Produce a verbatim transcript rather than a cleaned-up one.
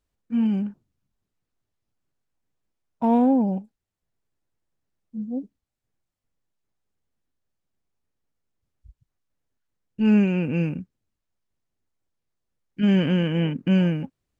음, 어, 음, 음, 음, 음, 음, 음, 음.